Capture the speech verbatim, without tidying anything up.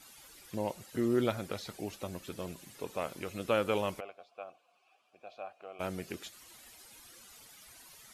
No kyllähän tässä kustannukset on, tota, jos nyt ajatellaan pelkästään mitä sähköön lämmitykset